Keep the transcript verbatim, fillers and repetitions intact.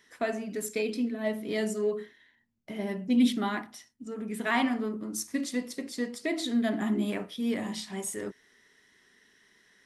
quasi das Dating-Life eher so äh, Billigmarkt. So, du gehst rein und, und, und switch, switch, switch, switch und dann, ah nee, okay, ah, scheiße.